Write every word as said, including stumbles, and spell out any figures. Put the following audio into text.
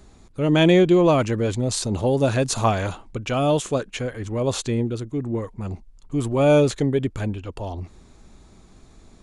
There are many who do a larger business and hold their heads higher, but Giles Fletcher is well esteemed as a good workman, whose wares can be depended upon.